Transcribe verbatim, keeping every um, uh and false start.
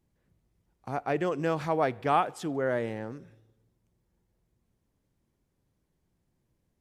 I, I don't know how I got to where I am.